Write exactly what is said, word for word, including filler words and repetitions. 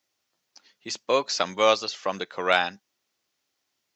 He spoke some verses from the Koran.